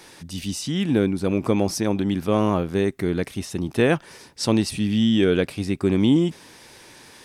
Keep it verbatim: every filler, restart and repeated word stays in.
difficile. Nous avons commencé en deux mille vingt avec la crise sanitaire. S'en est suivie la crise économique.